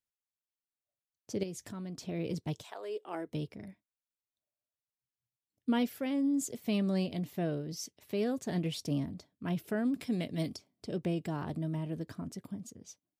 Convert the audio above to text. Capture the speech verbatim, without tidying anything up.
Today's commentary is by Kelly R. Baker. My friends, family, and foes fail to understand my firm commitment to obey God no matter the consequences.